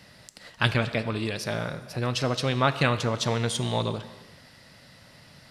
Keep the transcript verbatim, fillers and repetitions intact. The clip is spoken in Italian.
Anche perché, voglio dire, se, se non ce la facciamo in macchina non ce la facciamo in nessun modo.